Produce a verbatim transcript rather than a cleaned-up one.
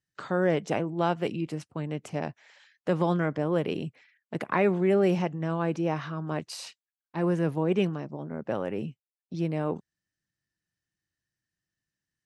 courage. I love that you just pointed to the vulnerability. Like, I really had no idea how much I was avoiding my vulnerability, you know,